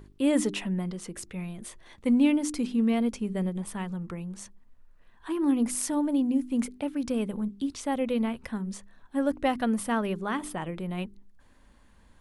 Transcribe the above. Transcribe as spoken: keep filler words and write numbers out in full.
is a tremendous experience, the nearness to humanity that an asylum brings. I am learning so many new things every day that when each Saturday night comes, I look back on the Sally of last Saturday night